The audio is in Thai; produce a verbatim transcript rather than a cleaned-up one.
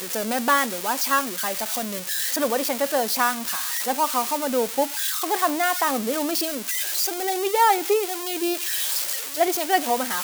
หรือเจอแม่บ้านหรือว่าช่างหรือใครสักคนนึงสรุปว่าดิฉันก็เจอช่างค่ะแล้วพอเขาเข้ามาดูปุ๊บเขาก็ทำหน้าตาเหมือนไม่รู้ไม่ชี้ทำอะไรไม่ได้พี่ทำไงดีแล้วดิฉันก็เลยโทรมาหา